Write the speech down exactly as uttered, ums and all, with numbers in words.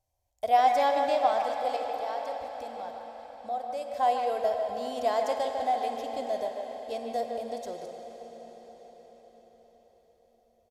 രാജാവിൻ്റെ വാതിൽക്കലെ രാജഭൃത്യന്മാർ മൊർദെഖായിയോട് നീ രാജകൽപ്പന ലംഘിക്കുന്നത് എന്ത് എന്ന് ചോദിച്ചു.